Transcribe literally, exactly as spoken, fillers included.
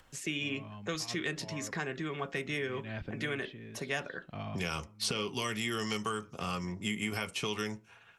see um, those two entities kind of doing what they do and doing it together. Um, yeah. So, Laura, do you remember, um, you, you have children.